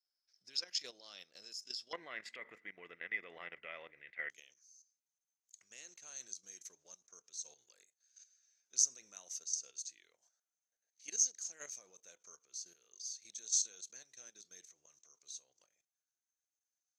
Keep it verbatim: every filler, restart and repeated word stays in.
There's actually a line, and this this one line stuck with me more than any other line of dialogue in the entire game. Mankind is made for one purpose only. This is something Malphas says to you. He doesn't clarify what that purpose is. He just says, mankind is made for one purpose only.